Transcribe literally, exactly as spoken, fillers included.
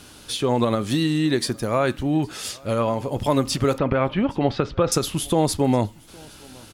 dans la ville, et cetera et tout. Alors, on va prendre un petit peu la température. Comment ça se passe à Soustons en ce moment ?